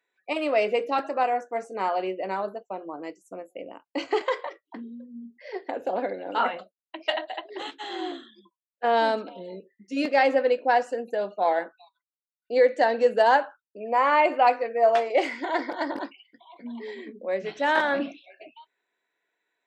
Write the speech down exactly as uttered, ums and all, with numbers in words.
Anyways, they talked about our personalities, and I was the fun one. I just want to say that. That's all I remember. Oh. um, okay. Do you guys have any questions so far? Your tongue is up. Nice, Doctor Billy. Where's your tongue?